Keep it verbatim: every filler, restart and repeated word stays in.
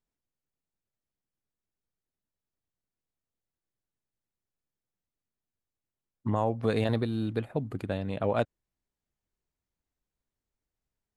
ما هو ب... يعني بال... بالحب كده يعني اوقات.